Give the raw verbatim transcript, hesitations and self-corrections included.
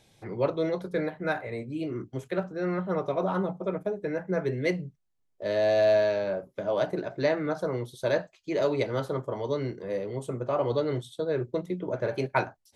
وبرضه نقطة إن إحنا يعني دي مشكلة ابتدينا إن إحنا نتغاضى عنها الفترة اللي فاتت، إن إحنا بنمد آه في أوقات الأفلام مثلا والمسلسلات كتير قوي. يعني مثلا في رمضان، آه، الموسم بتاع رمضان المسلسلات اللي بتكون فيه بتبقى ثلاثين حلقة.